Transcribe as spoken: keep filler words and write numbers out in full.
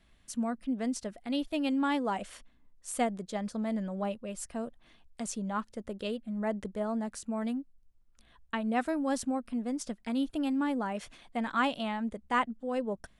more convinced of anything in my life," said the gentleman in the white waistcoat, as he knocked at the gate and read the bill next morning. "I never was more convinced of anything in my life than I am that that boy will